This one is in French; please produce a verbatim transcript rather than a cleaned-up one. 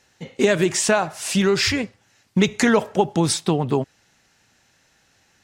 Et avec ça, filocher. Mais que leur propose-t-on donc ?